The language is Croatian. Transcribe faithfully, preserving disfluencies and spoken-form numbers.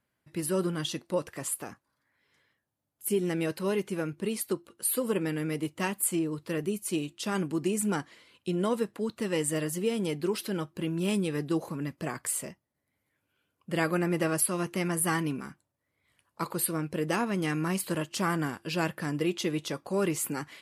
epizodu našeg podcasta. Cilj nam je otvoriti vam pristup suvremenoj meditaciji u tradiciji Chan budizma i nove puteve za razvijanje društveno primjenjive duhovne prakse. Drago nam je da vas ova tema zanima. Ako su vam predavanja majstora Chana Žarka Andričevića korisna